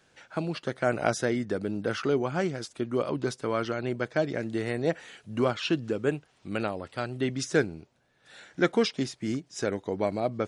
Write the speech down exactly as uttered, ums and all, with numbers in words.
هەموو شتەکان ئاسایی دەبن. دەشڵێ وەهای هەست کردووە ئەو دەستەواژانەی بەکاریان دەهێنێ دواشت دەبن، مناڵەکان دەیبیستن. لە کۆشکی سپی سەرۆک ئۆباما بە